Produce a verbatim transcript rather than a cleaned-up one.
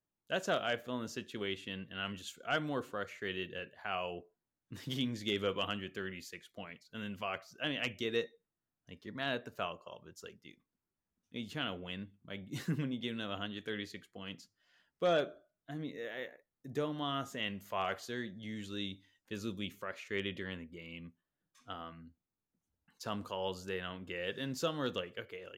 that's how I feel in the situation. And I'm just, I'm more frustrated at how the Kings gave up one hundred thirty-six points. And then Fox, I mean, I get it. Like, you're mad at the foul call, but it's like, dude, are you trying to win by when you're giving up one hundred thirty-six points? But, I mean, I, Domas and Fox, they're usually visibly frustrated during the game. Um, some calls they don't get. And some are like, okay, like